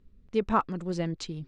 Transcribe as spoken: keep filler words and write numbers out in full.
The apartment was empty.